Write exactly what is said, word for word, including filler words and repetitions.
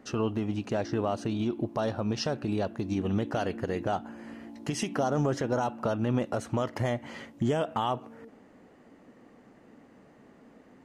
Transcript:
चलो देवी जी के आशीर्वाद से ये उपाय हमेशा के लिए आपके जीवन में कार्य करेगा। किसी कारणवश अगर आप करने में असमर्थ हैं या आप